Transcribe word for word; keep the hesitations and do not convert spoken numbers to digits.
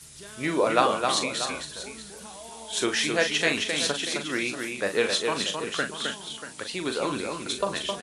New alarm ceased. So she had changed to such a degree that it astonished the prince, but he was only astonished.